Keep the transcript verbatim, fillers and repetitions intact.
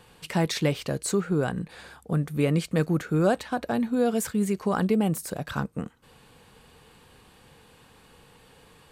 schlechter zu hören. Und wer nicht mehr gut hört, hat ein höheres Risiko, an Demenz zu erkranken.